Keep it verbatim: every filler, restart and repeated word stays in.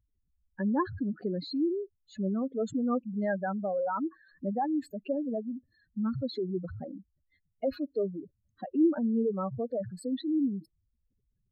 אנחנו כנשים, שמנות, לא שמנות, בני אדם בעולם, נדע להסתכל ולהגיד מה חשוב לי בחיים. איפה טוב לי? האם אני במערכות היחסים שלי